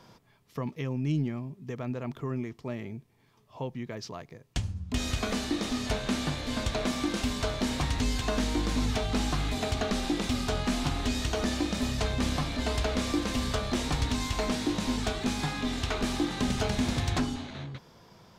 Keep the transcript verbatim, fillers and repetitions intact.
from El Nino, the band that I'm currently playing. Hope you guys like it.